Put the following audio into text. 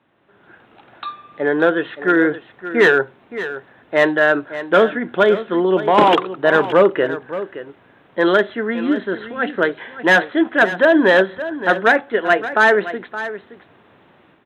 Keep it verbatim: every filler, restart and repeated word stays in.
and another screw, and another screw here, here, and, um, and those um, replace those the little balls little that, are broken, that are broken, unless you reuse unless the swash plate. Now, since I've done this, I've racked it like five or six